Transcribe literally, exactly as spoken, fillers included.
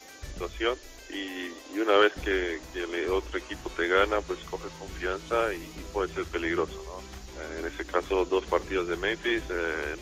situación y, y una vez que, que el otro equipo te gana, pues coge confianza y, y puede ser peligroso, ¿no? En ese caso, dos partidos de Memphis, eh,